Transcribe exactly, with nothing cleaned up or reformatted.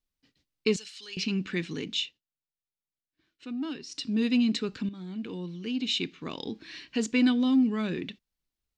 is a fleeting privilege. For most, moving into a command or leadership role has been a long road.